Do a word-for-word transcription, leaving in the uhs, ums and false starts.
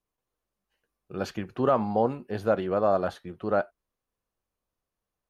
L'escriptura Mon és derivada de l'escriptura